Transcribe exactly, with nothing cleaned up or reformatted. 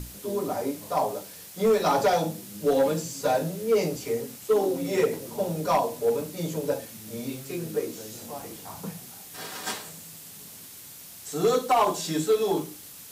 都来到了，因为哪在我们神面前昼夜控告我们弟兄的已经被摔下来了，直到启示录